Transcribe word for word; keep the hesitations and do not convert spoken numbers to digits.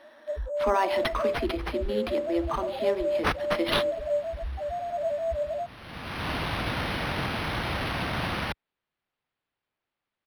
for I had quitted it immediately upon hearing his petition.